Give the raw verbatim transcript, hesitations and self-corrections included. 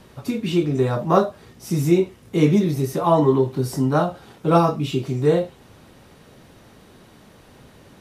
aktif bir şekilde yapmak sizi E bir vizesi alma noktasında rahat bir şekilde